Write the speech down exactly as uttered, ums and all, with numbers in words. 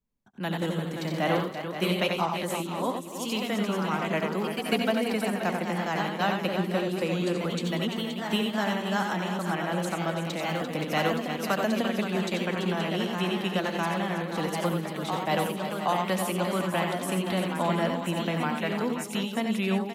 నలుగురు మృతి చెందారు. దీనిపై ఆఫీస్ సీఈఓ స్టీఫెన్ రూ మాట్లాడుతూ సిబ్బంది చేసిన తప్పిదం కారణంగా టెక్నికల్ ఫెయిల్యూర్ వచ్చిందని, దీని కారణంగా అనేక మరణాలు సంభవించాయని తెలిపారు. స్వతంత్ర రివ్యూ చేపడుతున్నారని, దీనికి గల కారణాలను తెలుసుకున్నట్లు చెప్పారు. ఆఫ్టర్ సింగపూర్ బ్రాంచ్ సింగ్టన్ ఓనర్ దీనిపై మాట్లాడుతూ స్టీఫెన్ రియూ